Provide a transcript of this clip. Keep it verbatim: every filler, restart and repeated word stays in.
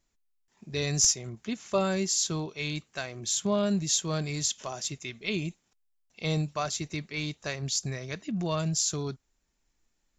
Then simplify. So eight times one, this one is positive eight. And positive eight times negative one, so